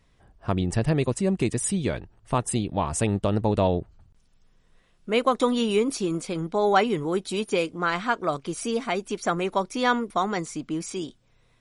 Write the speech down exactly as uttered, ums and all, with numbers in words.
下面請聽美國之音記者施洋發自華盛頓報道。美國眾議院前情報委員會主席邁克羅傑斯喺接受美國之音訪問時表示，